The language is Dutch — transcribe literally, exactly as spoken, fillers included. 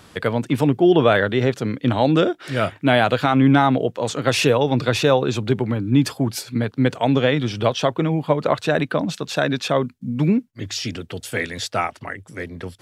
Want Yvonne Kolderweijer, die heeft hem in handen. Ja. Nou ja, er gaan nu namen op als Rachel. Want Rachel is op dit moment niet goed met, met André. Dus dat zou kunnen. Hoe groot acht jij die kans dat zij dit zou doen? Ik zie er tot veel in staat. Maar ik weet niet of